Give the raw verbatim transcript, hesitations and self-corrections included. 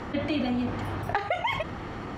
വെട്ടിയില്ല